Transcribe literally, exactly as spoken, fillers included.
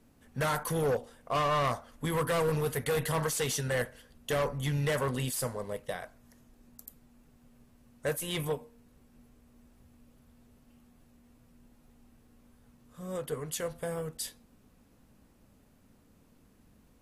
Not cool. Uh, we were going with a good conversation there. Don't, you never leave someone like that. That's evil. Oh, don't jump out.